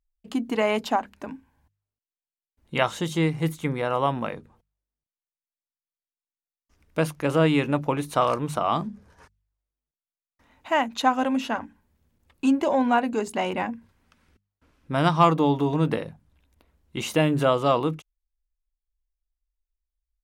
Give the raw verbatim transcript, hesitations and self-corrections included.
ki direğe çarptım. Yaxşı ki, heç kim yaralanmayıb. Bəs qəza yerinə polis çağırmısan? Hə, çağırmışam. İndi onları gözləyirəm. Mənə harda olduğunu de. İşdən icazə alıb